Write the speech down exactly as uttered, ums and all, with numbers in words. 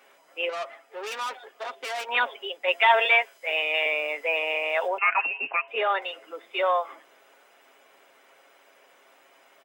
Digo, tuvimos doce años impecables de, de una educación, inclusión,